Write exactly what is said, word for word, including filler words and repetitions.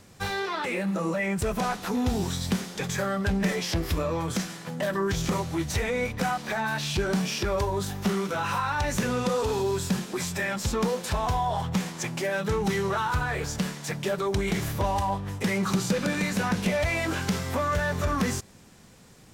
In the lanes of our pools, determination flows. Every stroke we take, our passion shows. Through the highs and lows, we stand so tall. Together we rise, together we fall. Inclusivity's our game for every